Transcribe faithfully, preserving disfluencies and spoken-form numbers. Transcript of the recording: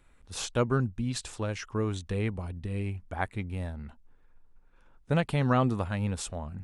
The stubborn beast flesh grows day by day back again. Then I came round to the hyena swine.